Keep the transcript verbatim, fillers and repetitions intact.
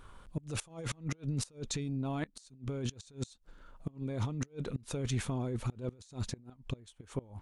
Of the five hundred thirteen knights and burgesses, only one hundred thirty-five had ever sat in that place before.